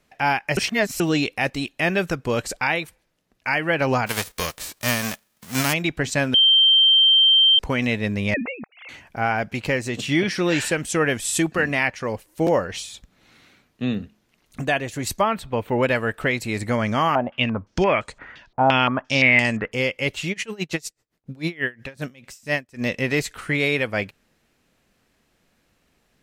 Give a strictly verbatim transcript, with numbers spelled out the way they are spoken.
uh, especially at the end of the books, I I read a lot of his books, and ninety percent of the pointed in the ending, uh, because it's usually some sort of supernatural force mm. that is responsible for whatever crazy is going on in the book, um, and it, it's usually just weird, doesn't make sense, and it, it is creative, I guess.